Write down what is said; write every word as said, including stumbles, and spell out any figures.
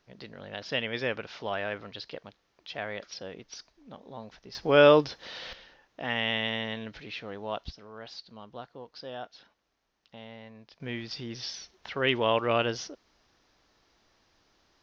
It didn't really matter. So anyway, I was able to fly over and just get my chariot, so it's not long for this world. And I'm pretty sure he wipes the rest of my Black Orcs out and moves his three Wild Riders